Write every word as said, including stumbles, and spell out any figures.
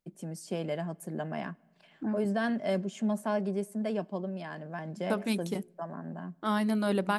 ettiğimiz şeyleri hatırlamaya. O Evet. yüzden e, bu şu masal gecesini de yapalım yani bence Tabii kısa bir ki. zamanda. Aynen öyle. Ben